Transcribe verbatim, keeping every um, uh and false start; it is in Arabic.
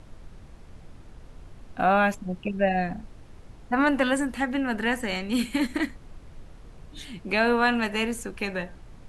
اه عشان كده. طبعا انت لازم تحب المدرسة يعني. جو بقى المدارس وكده.